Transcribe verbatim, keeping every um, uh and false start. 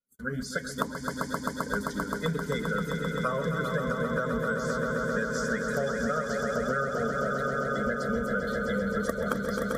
three sixty is to indicate how interesting they've done with this. It's, they call it not a wearable, the next movement in this one.